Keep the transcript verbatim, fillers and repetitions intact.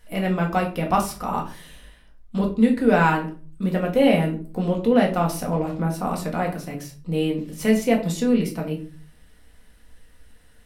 enemmän kaikkea paskaa. Mutta nykyään, mitä mä teen, kun mulla tulee taas se olo, että mä en saa asioita aikaiseksi, niin sen sijaan, että mä syyllistän